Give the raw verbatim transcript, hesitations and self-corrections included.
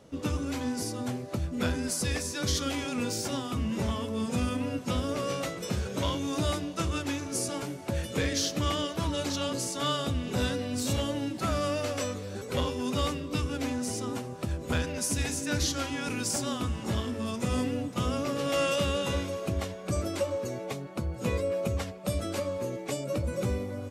Bensiz yaşayırsan ağlımda, bağlandığım insan peşman olacaksan en sonda. Bağlandığım insan bensiz yaşayırsan ağlımda.